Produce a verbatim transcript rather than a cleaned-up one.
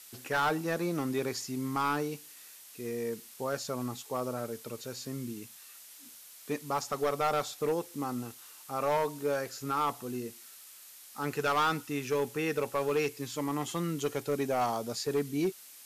Il Cagliari non diresti mai che può essere una squadra retrocessa in B. Basta guardare a Strootman, a Rog ex Napoli, anche davanti João Pedro, Pavoletti, insomma non sono giocatori da, da Serie B.